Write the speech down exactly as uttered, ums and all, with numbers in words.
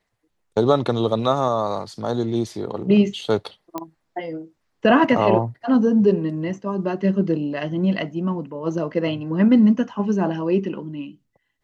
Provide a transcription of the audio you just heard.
تقريبا كان اللي غناها اسماعيل الليسي ولا بليز. مش فاكر. اه ايوه. بصراحة كانت حلوة، اه. انا ضد ان الناس تقعد بقى تاخد الاغاني القديمة وتبوظها وكده، يعني مهم ان انت تحافظ على هوية الاغنية.